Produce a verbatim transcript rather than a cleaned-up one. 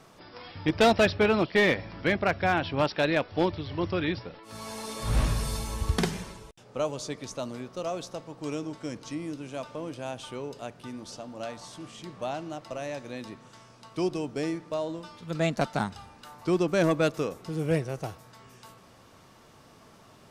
Então tá esperando o quê? Vem pra cá, Churrascaria Ponto dos Motoristas. Para você que está no litoral, está procurando o cantinho do Japão, já achou aqui no Samurai Sushi Bar, na Praia Grande. Tudo bem, Paulo? Tudo bem, Tatá. Tudo bem, Roberto? Tudo bem, Tatá.